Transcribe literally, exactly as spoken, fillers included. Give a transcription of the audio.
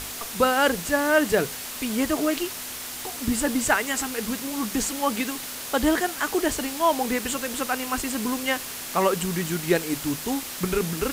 Akbar, Jal, Jal. Piye tuh kowe iki? Kok bisa-bisanya sampai duitmu ludes semua gitu? Padahal kan aku udah sering ngomong di episode-episode animasi sebelumnya, kalau judi-judian itu tuh bener-bener